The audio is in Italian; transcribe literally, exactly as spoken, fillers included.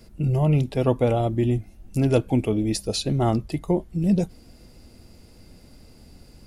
Non interoperabili, né dal punto di vista semantico né da